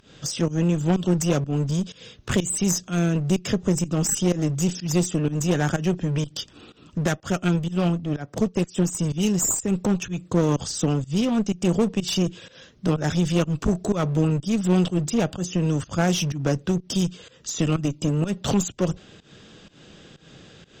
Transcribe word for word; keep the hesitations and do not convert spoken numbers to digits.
Survenu vendredi à Bangui, précise un décret présidentiel diffusé ce lundi à la radio publique. D'après un bilan de la protection civile, cinquante-huit corps sans vie ont été repêchés dans la rivière Mpoko à Bangui vendredi après ce naufrage du bateau qui, selon des témoins, transporte